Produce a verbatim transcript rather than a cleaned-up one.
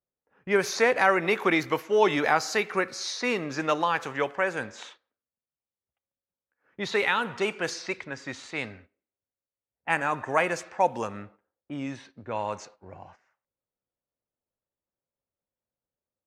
You have set our iniquities before you, our secret sins in the light of your presence. You see, our deepest sickness is sin, and our greatest problem is God's wrath.